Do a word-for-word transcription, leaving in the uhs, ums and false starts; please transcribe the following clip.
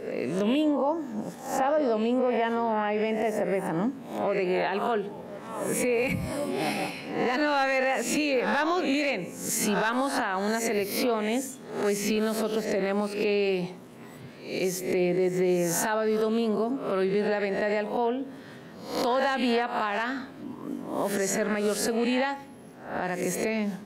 El domingo, sábado y domingo ya no hay venta de cerveza, ¿no? O de alcohol. Sí, ya no va a haber. Sí, vamos, miren, si vamos a unas elecciones, pues sí, nosotros tenemos que, este, desde sábado y domingo, prohibir la venta de alcohol, todavía para ofrecer mayor seguridad, para que esté